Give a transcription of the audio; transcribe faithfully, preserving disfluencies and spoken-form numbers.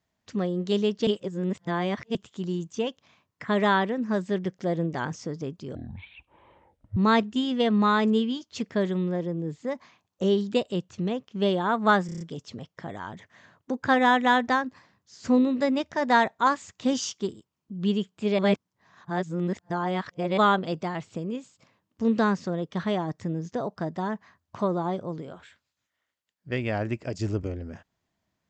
Unutmayın, gelecek hayatı etkileyecek kararın hazırlıklarından söz ediyor. Maddi ve manevi çıkarımlarınızı elde etmek veya vazgeçmek kararı. Bu kararlardan sonunda ne kadar az keşke biriktirerek hazırlıklara devam ederseniz bundan sonraki hayatınızda o kadar kolay oluyor. Ve geldik acılı bölüme.